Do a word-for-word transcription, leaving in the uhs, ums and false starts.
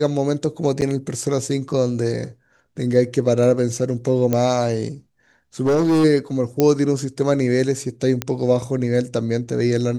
momentos como tiene el Persona cinco donde tengáis que parar a pensar un poco más y supongo que como el juego tiene un sistema de niveles, si estáis un poco bajo nivel también te veis en la